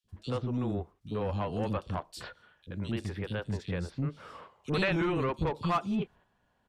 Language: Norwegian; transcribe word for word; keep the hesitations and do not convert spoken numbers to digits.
det som nå da har overtatt den britiske etterretningstjenesten. Og det lurer da på hva i